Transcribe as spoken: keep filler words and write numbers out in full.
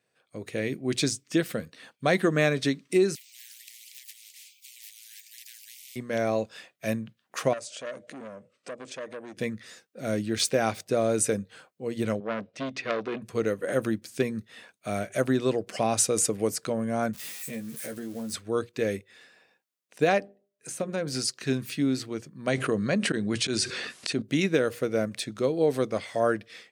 okay, which is different. Micromanaging is email and cross-check, you know, double-check everything uh, your staff does, and or you know want detailed input of everything, uh, every little process of what's going on in everyone's workday. That sometimes is confused with micro-mentoring, which is to be there for them, to go over the hard